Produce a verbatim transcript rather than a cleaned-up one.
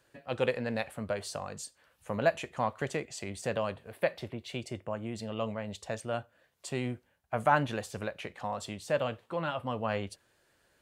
I got it in the net from both sides, from electric car critics who said I'd effectively cheated by using a long-range Tesla, to evangelists of electric cars who said I'd gone out of my way to